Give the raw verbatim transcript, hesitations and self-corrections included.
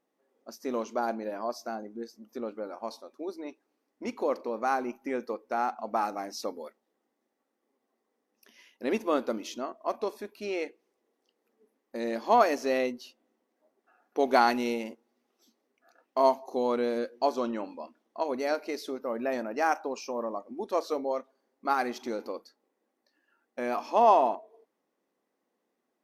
az tilos bármire használni, tilos belőle hasznot húzni. Mikortól válik tiltottá a bálványszobor? Erre mit mondott a misna? Attól függ ki, ha ez egy pogányé, akkor azon nyomban. Ahogy elkészült, ahogy lejön a gyártósorral a buthaszobor, már is tiltott. Ha